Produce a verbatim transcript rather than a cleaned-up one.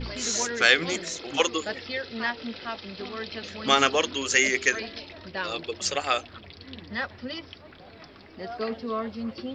فاهمني؟ وبرضه ما انا برضه زي كده بصراحه.